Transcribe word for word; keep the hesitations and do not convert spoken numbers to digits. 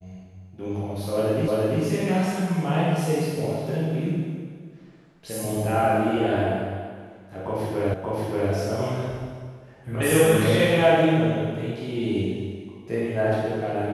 de um console ali, ali você gasta mais de seis pontos, tranquilo. Pra você montar ali a, a configura, configuração, né? Mas eu vou chegar ali, mano. Tem que terminar de preparar.